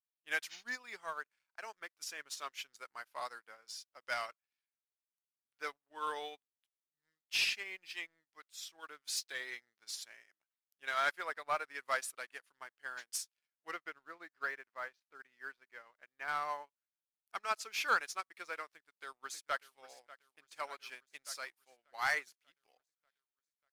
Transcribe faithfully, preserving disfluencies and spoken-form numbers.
You know, it's really hard. I don't make the same assumptions that my father does about the world changing but sort of staying the same. You know, I feel like a lot of the advice that I get from my parents would have been really great advice thirty years ago, and now I'm not so sure, and it's not because I don't think that they're respectful, intelligent, insightful, wise people.